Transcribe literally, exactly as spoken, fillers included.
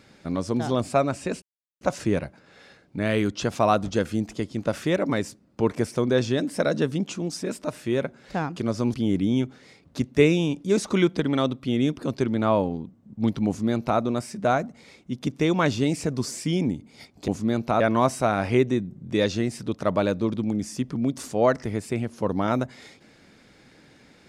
Nós vamos tá. lançar na sexta-feira. Né? Eu tinha falado dia vinte, que é quinta-feira, mas por questão de agenda, será dia vinte e um, sexta-feira, tá. que nós vamos no Pinheirinho, que tem... E eu escolhi o terminal do Pinheirinho, porque é um terminal muito movimentado na cidade, e que tem uma agência do Cine, que é movimentada. É a nossa rede de agência do trabalhador do município, muito forte, recém-reformada,